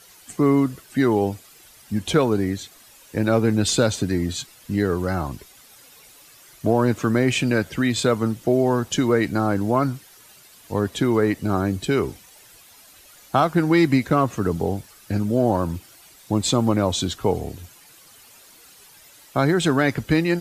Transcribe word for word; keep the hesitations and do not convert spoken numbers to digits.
food, fuel, utilities, and other necessities year-round. More information at three seven four, two eight nine one or two eight nine two. How can we be comfortable and warm when someone else is cold? Uh, here's a rank opinion.